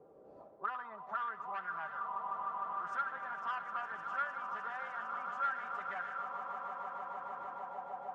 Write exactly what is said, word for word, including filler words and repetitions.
really encourage one another. We're certainly going to talk about a journey today, and we journey together.